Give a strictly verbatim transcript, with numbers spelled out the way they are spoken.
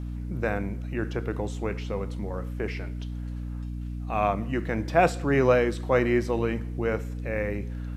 than your typical switch, so it's more efficient. Um, you can test relays quite easily with a